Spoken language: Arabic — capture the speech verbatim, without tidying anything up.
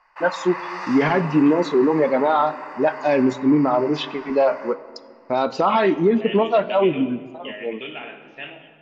نفسه يهدي الناس ويقول لهم يا جماعه لا المسلمين ما عملوش كده و- فبصراحه يلفت نظرك قوي يعني التصرف يعني. يدل على التسامح